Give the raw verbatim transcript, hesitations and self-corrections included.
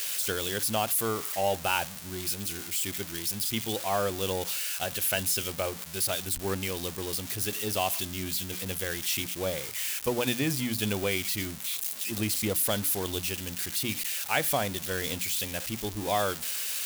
earlier, it's not for all bad reasons or, or stupid reasons. People are a little uh, defensive about this uh, this word neoliberalism because it is often used in a, in a very cheap way. But when it is used in a way to at least be a front for legitimate critique, I find it very interesting that people who are